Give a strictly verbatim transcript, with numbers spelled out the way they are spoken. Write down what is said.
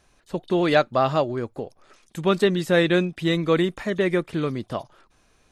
속도 약 마하 오였고 두 번째 미사일은 비행거리 팔백여 킬로미터,